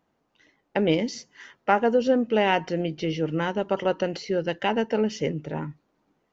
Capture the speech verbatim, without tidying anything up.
A més, paga dos empleats a mitja jornada per l'atenció de cada telecentre.